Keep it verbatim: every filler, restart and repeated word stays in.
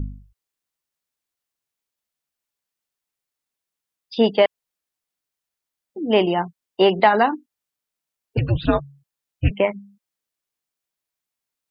ठीक है, ले लिया, एक डाला, ये दूसरा, ठीक है,